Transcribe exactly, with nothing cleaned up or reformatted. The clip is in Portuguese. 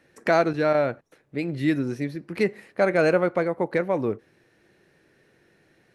caros já vendidos, assim, porque, cara, a galera vai pagar qualquer valor.